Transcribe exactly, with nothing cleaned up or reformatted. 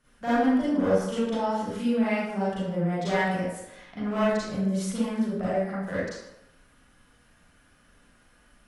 Then the girls stripped off the few rags left of their red jackets and worked in their skins with better comfort.